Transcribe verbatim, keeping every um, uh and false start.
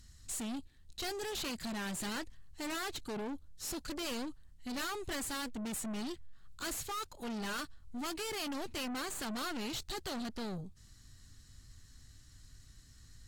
સિંહ, ચંદ્રશેખર આઝાદ, રાજગુરુ, સુખદેવ, રામપ્રસાદ બિસ્મિલ, અશફાક ઉલ્લાહ વગેરેનો તેમાં સમાવેશ થતો હતો.